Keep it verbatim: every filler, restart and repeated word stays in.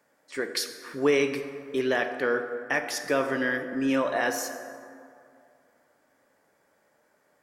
District's Whig elector, ex-Governor Neil S.